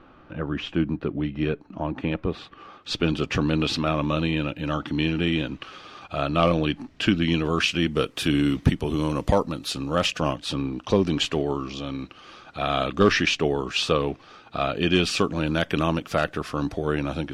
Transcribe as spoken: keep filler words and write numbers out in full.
Every student that we get on campus spends a tremendous amount of money in, in our community, and uh, not only to the university, but to people who own apartments and restaurants and clothing stores and uh, grocery stores. So uh, it is certainly an economic factor for Emporia, and I think